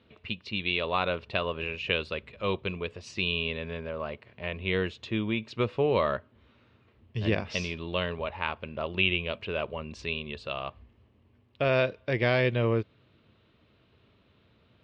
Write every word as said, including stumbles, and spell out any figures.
peak T V, a lot of television shows like open with a scene and then they're like, and here's two weeks before. And, yes. And you learn what happened uh, leading up to that one scene you saw. Uh, a guy I know